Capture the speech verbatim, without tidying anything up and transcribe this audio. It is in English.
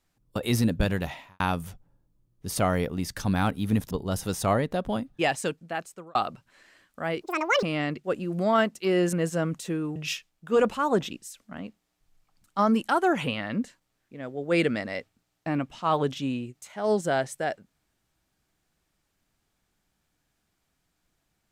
Well, isn't it better to have the sorry at least come out, even if it's less of a sorry at that point? Yeah, so that's the rub, right? On the one hand, what you want is an ism to good apologies, right? On the other hand, you know, well, wait a minute. An apology tells us that